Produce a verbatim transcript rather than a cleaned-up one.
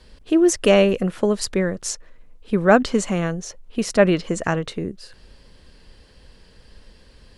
He was gay and full of spirits. He rubbed his hands. He studied his attitudes.